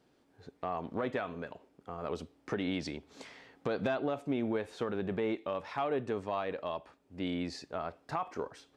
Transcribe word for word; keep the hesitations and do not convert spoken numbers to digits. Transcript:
um, right down the middle. Uh, that was pretty easy. But that left me with sort of the debate of how to divide up these uh, top drawers.